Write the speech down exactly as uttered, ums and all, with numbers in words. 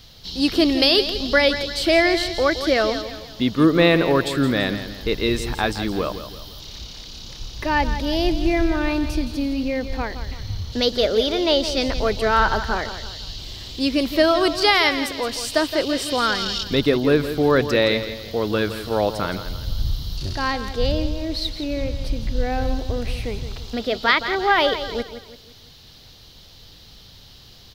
You can make, break, cherish, or kill. Be brute man or true man, it is as you will. God gave your mind to do your part. Make it lead a nation or draw a cart. You can fill it with gems or stuff it with slime. Make it live for a day or live for all time. God gave your spirit to grow or shrink. Make it black or white with